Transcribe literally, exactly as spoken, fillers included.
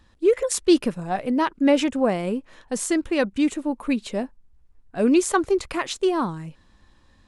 You can speak of her in that measured way as simply a beautiful creature, only something to catch the eye.